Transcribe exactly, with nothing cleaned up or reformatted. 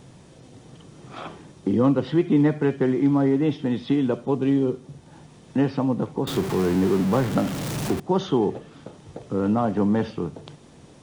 I onda svi ti neprijatelji imaju jedinstveni cilj da podriju ne samo da Kosovo, nego baš da u Kosovu nađu mjesto